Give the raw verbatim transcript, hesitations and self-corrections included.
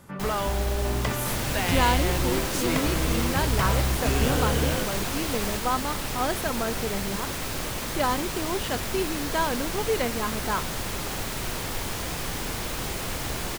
જ્યારે હું ચીની ટીમના લાયક સભ્ય માટે વળતર મેળવવામાં અસમર્થ રહ્યા ત્યારે તેઓ શક્તિહીનતા અનુભવી રહ્યા હતા.